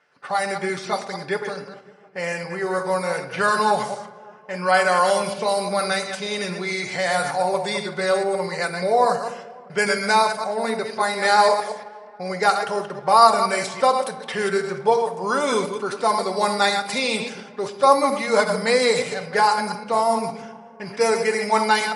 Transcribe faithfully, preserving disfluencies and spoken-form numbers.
trying to do something different, and we were going to journal and write our own Psalm one nineteen, and we had all of these available, and we had more than enough, only to find out when we got towards the bottom, they substituted the book of Ruth for some of the one nineteen. So some of you have may have gotten Psalm, instead of getting one nineteen,